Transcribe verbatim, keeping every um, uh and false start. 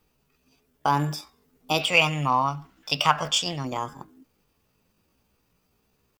Band Adrian Mole, die Cappuccino-Jahre.